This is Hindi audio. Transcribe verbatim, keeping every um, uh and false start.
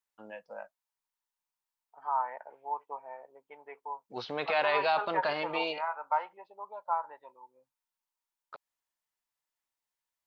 रहता है। हाँ यार वो तो है, लेकिन देखो उसमें क्या रहेगा, अपन कहीं भी यार बाइक ले चलोगे या कार ले चलोगे?